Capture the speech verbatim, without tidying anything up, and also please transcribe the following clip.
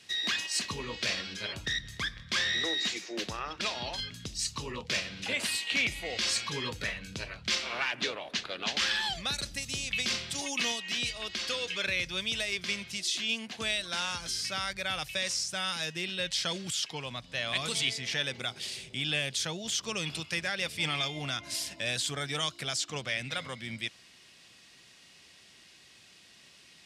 Scolopendra. Non si fuma? No? Scolopendra. Che schifo! Scolopendra. Radio Rock, no? Martedì ventuno di ottobre duemilaventicinque, la sagra, la festa del ciauscolo, Matteo. È Oggi così si celebra il ciauscolo in tutta Italia fino alla una eh, su Radio Rock, la Scolopendra, proprio in virtù